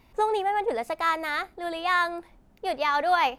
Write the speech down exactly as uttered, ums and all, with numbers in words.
พรุ่งนี้ไม่เป็นวันหยุดราชการนะรู้หรือยังหยุดยาวด้วย